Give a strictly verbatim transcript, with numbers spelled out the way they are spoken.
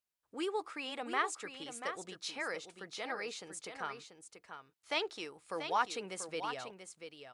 We will create a masterpiece that will be cherished for generations to come. Thank you for watching this video.